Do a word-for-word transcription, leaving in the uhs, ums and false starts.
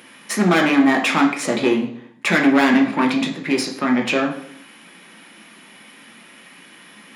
"It's the money in that trunk," said he, turning round and pointing to the piece of furniture.